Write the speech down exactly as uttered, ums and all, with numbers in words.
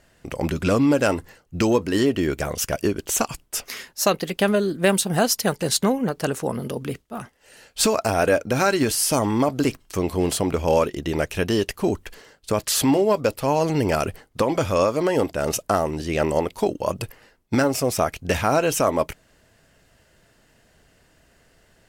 Om du glömmer den, då blir du ju ganska utsatt. Samtidigt kan väl vem som helst egentligen sno den här telefonen då och blippa? Så är det. Det här är ju samma blippfunktion som du har i dina kreditkort. Så att små betalningar, de behöver man ju inte ens ange någon kod. Men som sagt, det här är samma